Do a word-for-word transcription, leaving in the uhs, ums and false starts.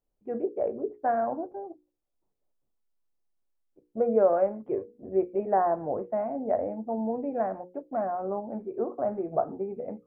chưa biết giải quyết sao hết á. Bây giờ em chịu việc đi làm mỗi sáng vậy, em không muốn đi làm một chút nào luôn. Em chỉ ước là em bị bệnh đi để em